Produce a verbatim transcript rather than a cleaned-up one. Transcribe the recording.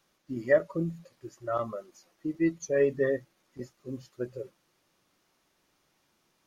Die Herkunft des Namens Pivečejde ist umstritten.